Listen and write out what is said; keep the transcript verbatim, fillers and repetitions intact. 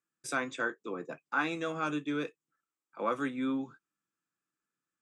sign chart the way that I know how to do it. However you